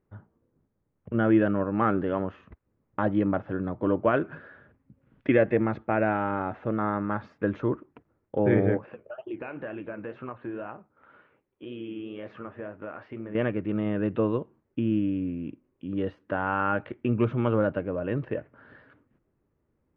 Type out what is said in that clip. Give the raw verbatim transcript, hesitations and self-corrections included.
una vida normal, digamos, allí en Barcelona, con lo cual tírate más para zona más del sur o sí, sí. Alicante. Alicante es una ciudad y es una ciudad así mediana que tiene de todo y, y está incluso más barata que Valencia.